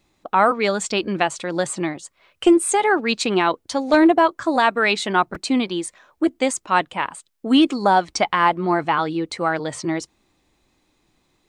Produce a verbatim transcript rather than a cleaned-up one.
Our real estate investor listeners, consider reaching out to learn about collaboration opportunities with this podcast. We'd love to add more value to our listeners.